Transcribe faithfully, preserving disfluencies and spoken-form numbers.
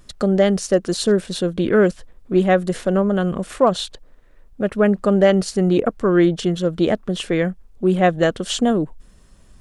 condensed at the surface of the Earth, we have the phenomenon of frost, but when condensed in the upper regions of the atmosphere, we have that of snow.